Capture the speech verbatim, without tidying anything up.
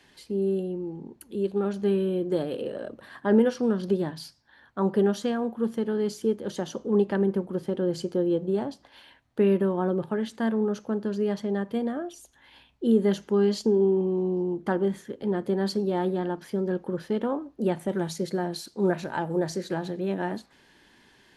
Sí, irnos de de al menos unos días, aunque no sea un crucero de siete, o sea, so únicamente un crucero de siete o diez días, pero a lo mejor estar unos cuantos días en Atenas y después, mm, tal vez en Atenas ya haya la opción del crucero y hacer las islas, unas algunas islas griegas.